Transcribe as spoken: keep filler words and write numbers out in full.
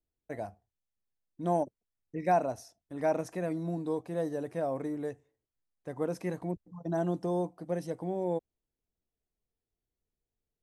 Verga. No, el Garras. El Garras que era inmundo, que a ella le quedaba horrible. ¿Te acuerdas que era como todo enano, todo que parecía como...